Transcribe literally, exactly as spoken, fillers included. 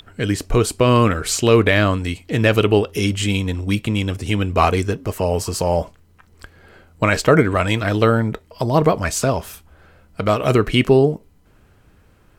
at least postpone or slow down the inevitable aging and weakening of the human body that befalls us all. When I started running, I learned a lot about myself, about other people,